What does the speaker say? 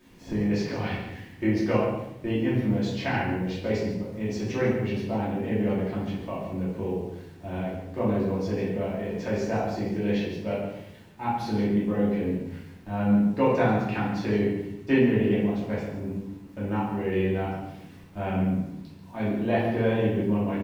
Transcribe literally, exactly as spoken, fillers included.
See this guy who's got the infamous Chang, which basically it's a drink which is banned in every other country apart from Nepal. Uh, God knows what's in it, but it tastes absolutely delicious, but absolutely broken. Um, got down to camp two, didn't really get much better than, than that really, in that um, I left early with one of my